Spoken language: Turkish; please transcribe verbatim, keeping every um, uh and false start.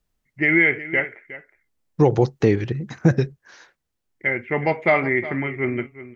devir açacak. Robot devri. Evet, robotlarla yaşamak zorunda.